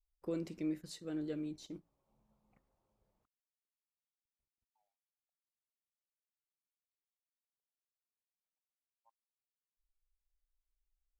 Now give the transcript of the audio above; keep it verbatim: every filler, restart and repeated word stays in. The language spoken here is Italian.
conti che mi facevano gli amici.